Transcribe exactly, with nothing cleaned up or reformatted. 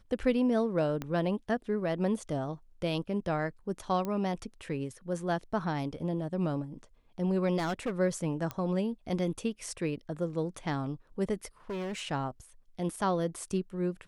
The pretty mill road running up through Redmond Still, dank and dark with tall romantic trees, was left behind in another moment, and we were now traversing the homely and antique street of the little town with its queer shops and solid steep-roofed